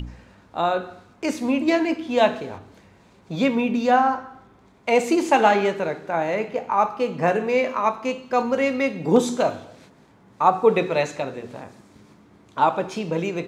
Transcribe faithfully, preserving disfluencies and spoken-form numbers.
आ, इस मीडिया ने किया क्या? ये मीडिया ऐसी सलाहियत रखता है कि आपके घर में, आपके कमरे में घुसकर आपको डिप्रेस कर देता है। आप अच्छी भली